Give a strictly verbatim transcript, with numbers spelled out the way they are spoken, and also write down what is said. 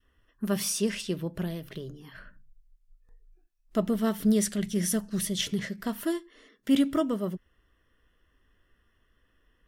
во всех его проявлениях. Побывав в нескольких закусочных и кафе, перепробовав